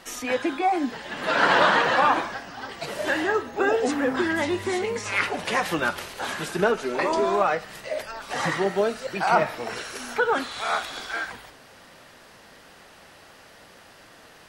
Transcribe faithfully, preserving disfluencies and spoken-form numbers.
See it again. Oh. There are no bones broken or anything. Oh, careful now. Mister Melcher, are you all right? Missus Warboys, be careful. Come on.